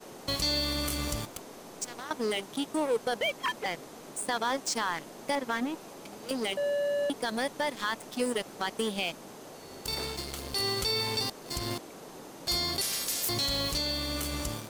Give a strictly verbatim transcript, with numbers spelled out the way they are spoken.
जवाब लड़की को ऊपर। सवाल चार, करवाने से लड़की कमर पर हाथ क्यों रखवाती है?